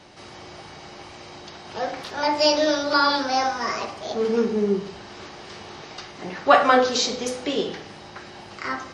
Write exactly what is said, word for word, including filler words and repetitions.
What monkey should this be?